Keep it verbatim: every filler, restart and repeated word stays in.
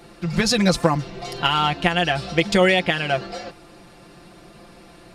visiting us from? Uh, Canada, Victoria, Canada.